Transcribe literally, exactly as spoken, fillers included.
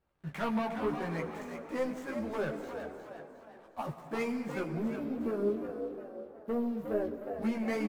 come up with an extensive list of things that we can do, things that we may